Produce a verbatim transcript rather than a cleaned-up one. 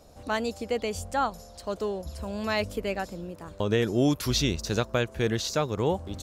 많이 기대되시죠? 저도 정말 기대가 됩니다. 어, 내일 오후 두 시 제작 발표회를 시작으로